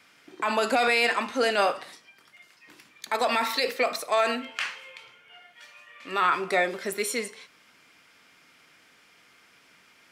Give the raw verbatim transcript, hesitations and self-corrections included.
And we're going, I'm pulling up. I got my flip-flops on. Nah, I'm going because this is...